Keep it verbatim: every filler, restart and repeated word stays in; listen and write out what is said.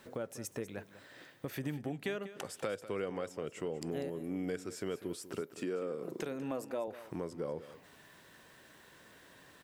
която се изтегля. В един бункер... С тази история май съм я чувал, но е... не с името с третия... Мазгалов. Мазгалов.